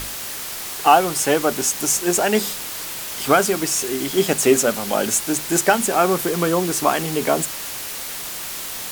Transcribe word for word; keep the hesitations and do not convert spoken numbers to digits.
Album selber, das, das ist eigentlich, ich weiß nicht, ob ich's, ich, ich erzähle es einfach mal, das, das, das ganze Album Für immer jung, das war eigentlich eine ganz